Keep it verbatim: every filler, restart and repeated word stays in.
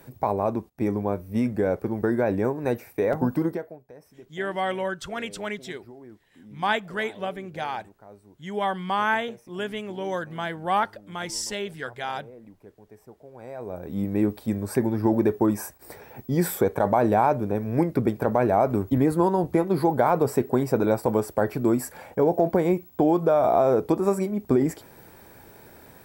empalado por uma viga, por um vergalhão, né, de ferro, por tudo que acontece depois. Year of our Lord twenty twenty-two. My great loving God, you are my living Lord, my rock, my Savior, God. O que aconteceu com ela, e meio que no segundo jogo depois isso é trabalhado, né, muito bem trabalhado. E mesmo eu não tendo jogado a sequência da Last of Us Part dois, eu acompanhei toda a, todas as gameplays que